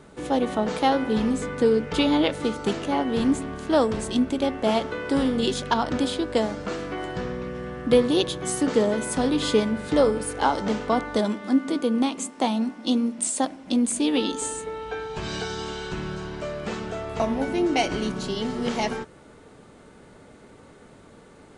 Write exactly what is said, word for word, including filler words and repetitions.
forty-four kelvins to three hundred fifty kelvins flows into the bed to leach out the sugar. The leached sugar solution flows out the bottom onto the next tank in, in series. For moving bed leaching, we have